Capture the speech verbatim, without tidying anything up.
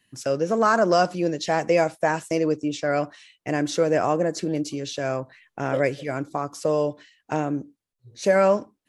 So there's a lot of love for you in the chat. They are fascinated with you, Cheryl. And I'm sure they're all going to tune into your show uh, right here on Fox Soul. Um, Cheryl,